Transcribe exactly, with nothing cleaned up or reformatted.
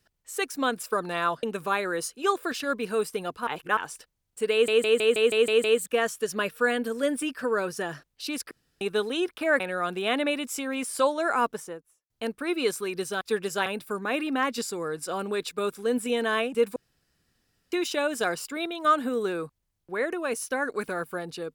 Six months from now, the virus, you'll for sure be hosting a podcast. Today's, today's, today's guest is my friend Lindsay Carrozza. She's the lead character on the animated series Solar Opposites, and previously designed, designed for Mighty Magiswords, on which both Lindsay and I did. Two shows are streaming on Hulu. Where do I start with our friendship?